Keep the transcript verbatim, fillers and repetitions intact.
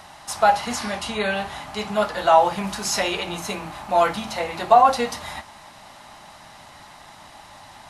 But his material did not allow him to say anything more detailed about it.